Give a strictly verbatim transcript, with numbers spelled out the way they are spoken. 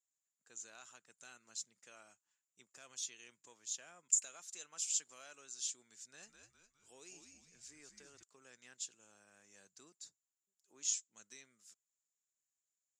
כזה אח הקטן, מה שנקרא, עם כמה שירים פה ושם. הצטרפתי על משהו שכבר היה לו איזשהו מבנה. רועי הביא יותר את כל העניין של היהדות. הוא איש מדהים